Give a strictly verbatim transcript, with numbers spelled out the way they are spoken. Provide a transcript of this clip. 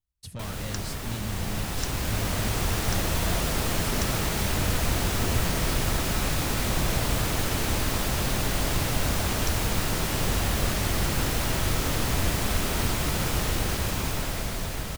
as far as maybe the next